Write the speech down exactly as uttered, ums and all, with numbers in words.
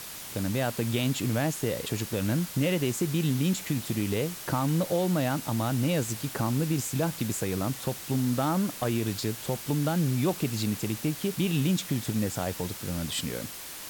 Veyahut da genç üniversite çocuklarının neredeyse bir linç kültürüyle kanlı olmayan ama ne yazık ki kanlı bir silah gibi sayılan, toplumdan ayırıcı, toplumdan yok edici nitelikteki bir linç kültürüne sahip olduklarını düşünüyorum.